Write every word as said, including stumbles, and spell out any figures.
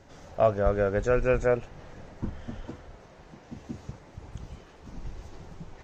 आगे आगे आगे चल चल चल।